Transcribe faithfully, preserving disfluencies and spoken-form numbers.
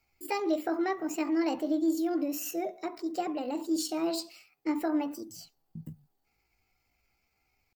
cinq Les formats concernant la télévision de ceux applicables à l'affichage informatique.